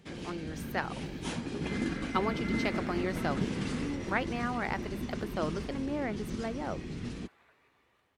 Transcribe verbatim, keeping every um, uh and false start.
on yourself. I want you to check up on yourself right now or after this episode. Look in the mirror and just be like, yo,